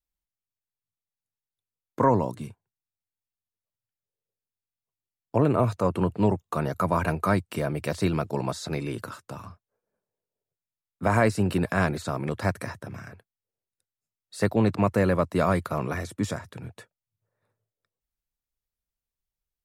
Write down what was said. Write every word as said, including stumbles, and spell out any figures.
Prologi. Olen ahtautunut nurkkaan ja kavahdan kaikkea, mikä silmäkulmassani liikahtaa. Vähäisinkin ääni saa minut hätkähtämään. Sekunnit matelevat ja aika on lähes pysähtynyt.